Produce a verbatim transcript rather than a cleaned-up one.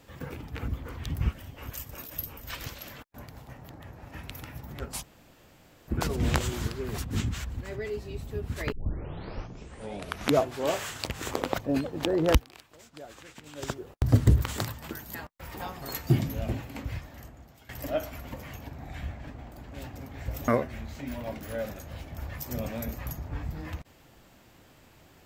My Reddy's used to a crate. Oh. Yeah. What? And they had, yeah, just when they were. Yeah. Oh. You see one on the ground. You know what I mean?